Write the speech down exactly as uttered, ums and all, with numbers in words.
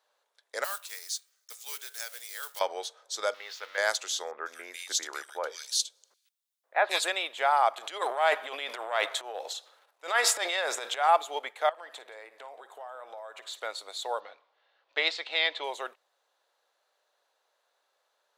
In our case, the fluid didn't have any air bubbles, so that means the master cylinder needs to be replaced. As with any job, to do it right, you'll need the right tools. The nice thing is that jobs we'll be covering today don't require a large, expensive assortment. Basic hand tools are